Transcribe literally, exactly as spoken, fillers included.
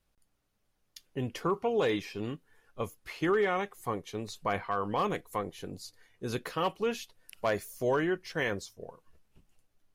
Interpolation of periodic functions by harmonic functions is accomplished by Fourier transform.